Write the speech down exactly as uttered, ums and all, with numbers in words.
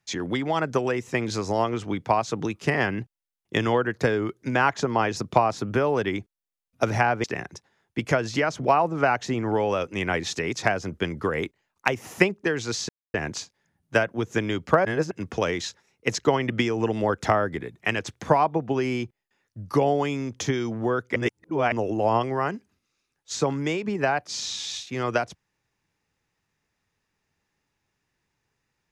Here. We want to delay things as long as we possibly can in order to maximize the possibility of having stand. Because, yes, while the vaccine rollout in the United States hasn't been great, I think there's a sense that with the new president in place, it's going to be a little more targeted. And it's probably going to work in the, in the long run. So maybe that's, you know, that's